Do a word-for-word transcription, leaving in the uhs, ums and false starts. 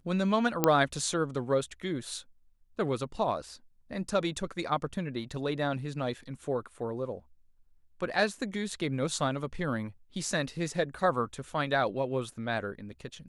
When the moment arrived to serve the roast goose, there was a pause, and Tubby took the opportunity to lay down his knife and fork for a little. But as the goose gave no sign of appearing, he sent his head carver to find out what was the matter in the kitchen.